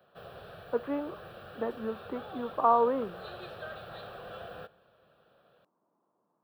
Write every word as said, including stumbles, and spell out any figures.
A dream that will take you far away.